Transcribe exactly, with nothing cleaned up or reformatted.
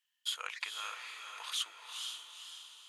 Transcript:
سؤال كده مخصوص.